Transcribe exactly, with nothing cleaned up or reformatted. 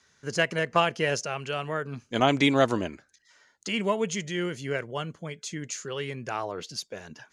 The Tech Connect Podcast. I'm John Martin. And I'm Dean Reverman. Dean, what would you do if you had one point two trillion dollars to spend?